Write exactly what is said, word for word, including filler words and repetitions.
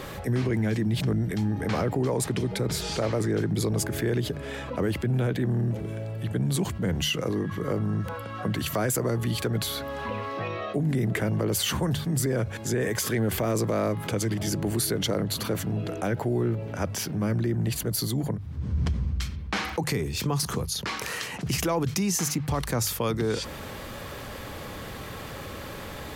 im Übrigen halt eben nicht nur im, im Alkohol ausgedrückt hat. Da war sie halt eben besonders gefährlich. Aber ich bin halt eben, ich bin ein Suchtmensch. Also, ähm, und ich weiß aber, wie ich damit umgehen kann, weil das schon eine sehr, sehr extreme Phase war, tatsächlich diese bewusste Entscheidung zu treffen. Alkohol hat in meinem Leben nichts mehr zu suchen. Okay, ich mach's kurz. Ich glaube, dies ist die Podcast-Folge